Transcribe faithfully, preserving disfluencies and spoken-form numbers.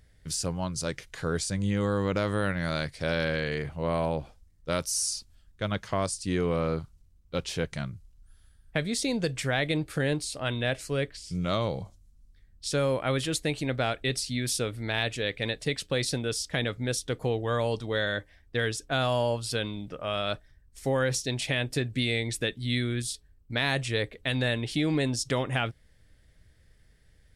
if someone's like cursing you or whatever, and you're like, hey, well, that's gonna cost you a a chicken. Have you seen The Dragon Prince on Netflix? No. So I was just thinking about its use of magic, and it takes place in this kind of mystical world where there's elves and uh, forest enchanted beings that use magic, and then humans don't have